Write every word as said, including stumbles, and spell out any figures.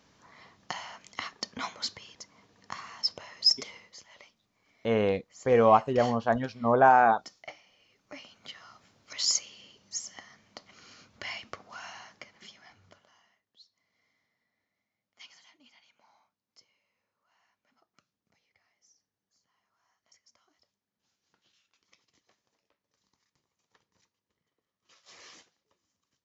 um, at normal speed as opposed to slowly. Eh, pero hace ya unos años no la... A range of receipts and paperwork and a few envelopes. Things I don't need anymore to uh, move up for you guys. So uh, let's get started.